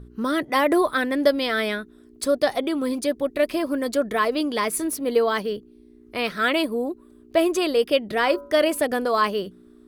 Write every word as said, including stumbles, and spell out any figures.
मां ॾाढो आनंद में आहियां छो त अॼु मुंहिंजे पुट खे हुन जो ड्राइविंग लाइसेंस मिलियो आहे ऐं हाणे हू पंहिंजे लेखे ड्राइव करे सघंदो आहे।